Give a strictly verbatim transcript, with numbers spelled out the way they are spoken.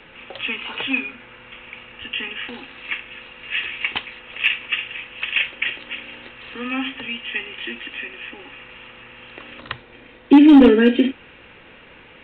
twenty-two to twenty-four. Romans three twenty-two to twenty-four. Even the righteous